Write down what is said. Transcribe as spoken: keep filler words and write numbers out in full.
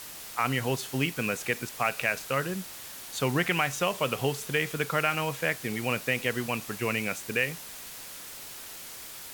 I'm your host, Philippe, and let's get this podcast started. So Rick and myself are the hosts today for the Cardano Effect, and we want to thank everyone for joining us today.